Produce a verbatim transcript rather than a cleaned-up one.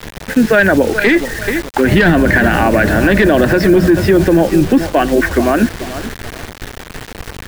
sein, aber okay. So, hier haben wir keine Arbeiter, ne? Genau, das heißt, wir müssen jetzt hier uns nochmal um den Busbahnhof kümmern.